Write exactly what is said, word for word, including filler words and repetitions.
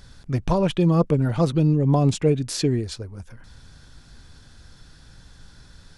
They polished him up, and her husband remonstrated seriously with her.